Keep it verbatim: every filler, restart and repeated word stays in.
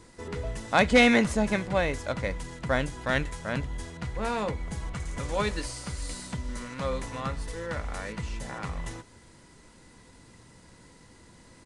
I came in second place. Okay, friend, friend, friend. Whoa! Avoid the smoke monster. I shall.